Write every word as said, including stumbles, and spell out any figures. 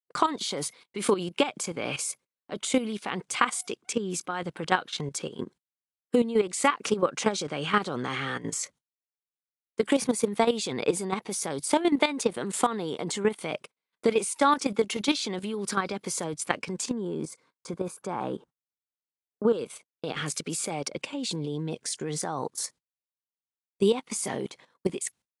conscious before you get to this, a truly fantastic tease by the production team, who knew exactly what treasure they had on their hands. The Christmas Invasion is an episode so inventive and funny and terrific that it started the tradition of Yuletide episodes that continues to this day, with, it has to be said, occasionally mixed results. The episode, with its